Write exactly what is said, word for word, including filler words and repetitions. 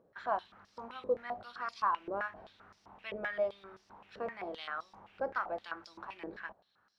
ค่ะคุณพ่อคุณแม่ก็แค่ถามว่าเป็นมะเร็งขั้นไหนแล้วก็ตอบไปตามตรงแค่นั้นค่ะ